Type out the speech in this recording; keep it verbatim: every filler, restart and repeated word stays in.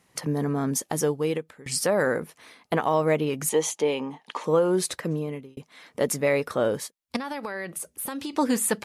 to minimums as a way to preserve an already existing closed community that's very close. In other words, some people who support